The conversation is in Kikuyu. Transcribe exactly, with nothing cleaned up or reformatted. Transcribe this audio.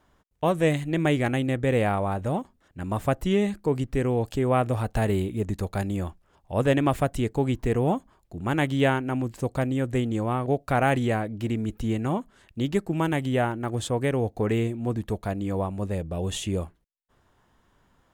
Othe nĩ maiganaine mbere ya watho na mabatie kũgitĩrwo kĩwatho hatarĩ gĩthutũkanio. Othe nĩ mabatie kũgitĩrwo kumanagia na mũthutũkanio thĩinĩ wa gũkararia ngirimiti ĩno, ningĩ kumanagia na gũcogerwo kũrĩ mũthutũkanio wa mũthemba ũcio.